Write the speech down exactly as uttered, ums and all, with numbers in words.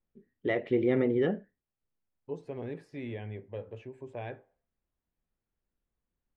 الاكل اليمني ده؟ بص انا نفسي يعني ب- بشوفه ساعات.